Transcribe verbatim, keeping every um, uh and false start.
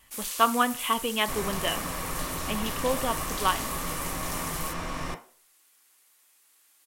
was someone tapping at the window, and he pulled up the blind.